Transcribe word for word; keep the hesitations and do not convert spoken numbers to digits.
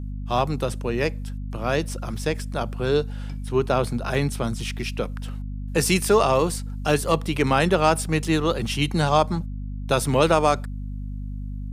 haben das Projekt bereits am sechsten April zweitausendeinundzwanzig gestoppt. Es sieht so aus, als ob die Gemeinderatsmitglieder entschieden haben, dass Moldawag